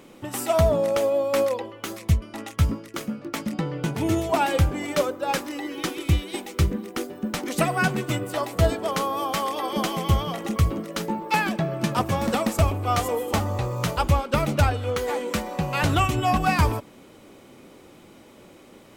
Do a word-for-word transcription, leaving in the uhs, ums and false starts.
So, who I be your daddy? You shower me with your favor. Hey, I fall down so far, I fall down die. I don't know where I'm.